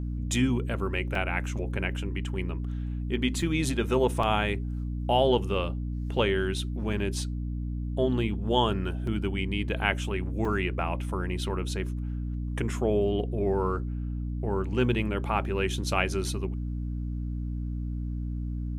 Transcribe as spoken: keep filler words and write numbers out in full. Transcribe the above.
do ever make that actual connection between them. It'd be too easy to vilify all of the players when it's only one who that we need to actually worry about for any sort of safe control or or limiting their population sizes so that